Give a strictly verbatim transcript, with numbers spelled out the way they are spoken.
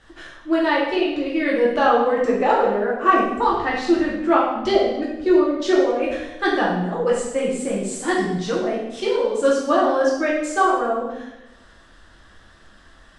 When I came to hear that thou wert a governor, I thought I should have dropped dead with pure joy. And thou knowest they say sudden joy kills as well as great sorrow.